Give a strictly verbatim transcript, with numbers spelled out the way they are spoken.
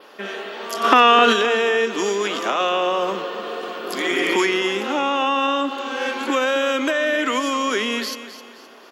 Alleluia, quia